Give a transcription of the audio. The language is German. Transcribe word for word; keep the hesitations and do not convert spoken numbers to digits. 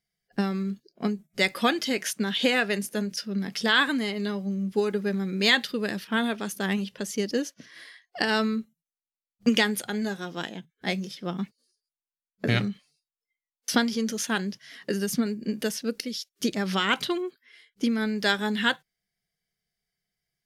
Ähm, und der Kontext nachher, wenn es dann zu einer klaren Erinnerung wurde, wenn man mehr darüber erfahren hat, was da eigentlich passiert ist, ähm, ein ganz anderer war er eigentlich war. Also, ja. Das fand ich interessant. Also, dass man, dass wirklich die Erwartung, die man daran hat,